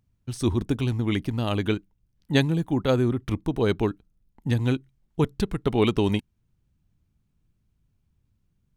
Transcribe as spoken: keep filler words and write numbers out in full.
സുഹൃത്തുക്കൾ എന്ന് വിളിക്കുന്ന ആളുകൾ ഞങ്ങളെ കൂട്ടാതെ ഒരു ട്രിപ്പ് പോയപ്പോൾ ഞങ്ങൾ ഒറ്റപ്പെട്ട പോലെ തോന്നി.